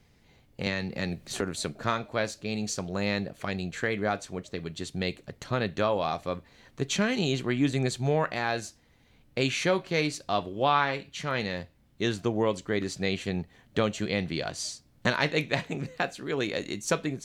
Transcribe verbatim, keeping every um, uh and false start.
and and sort of some conquest, gaining some land, finding trade routes in which they would just make a ton of dough off of. The Chinese were using this more as a showcase of why China is the world's greatest nation. Don't you envy us? And I think that that's really, it's something